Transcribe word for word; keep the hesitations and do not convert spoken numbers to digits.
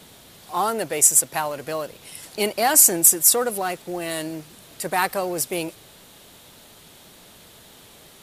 on the basis of palatability. In essence, it's sort of like when tobacco was being